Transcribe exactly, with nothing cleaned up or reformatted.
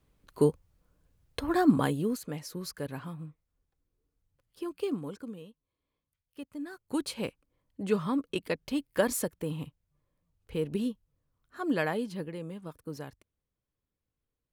کو تھوڑا مایوس محسوس کر رہا ہوں کیونکہ ملک میں کتنا کچھ ہے جو ہم اکٹھے کر سکتے ہیں، پھر بھی ہم لڑائی جھگڑے میں وقت گزارتے ہیں۔